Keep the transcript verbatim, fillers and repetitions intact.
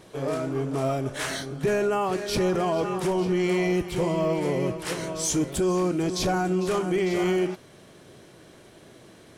من دلا چرا گمی تو ستون چندمی